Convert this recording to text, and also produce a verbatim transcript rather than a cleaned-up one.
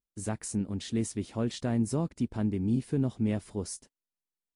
Sachsen und Schleswig-Holstein sorgt die Pandemie für noch mehr Frust.